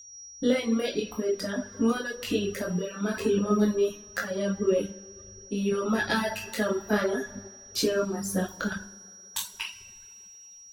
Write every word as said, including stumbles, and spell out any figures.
Lain me ikweta ngolo ki i kabedo ma kilwongo ni Kayabwe i yo ma a ki Kampala cito Masaka.